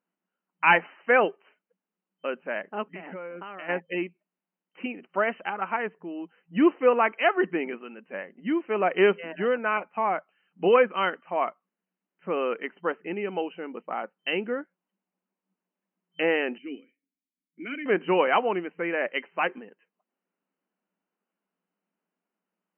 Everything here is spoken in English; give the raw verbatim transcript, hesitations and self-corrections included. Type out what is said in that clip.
I felt attacked. Okay. Because all right. as a teen, fresh out of high school, you feel like everything is an attack. You feel like if yeah. you're not taught, boys aren't taught to express any emotion besides anger and joy. Not even joy. I won't even say that. Excitement.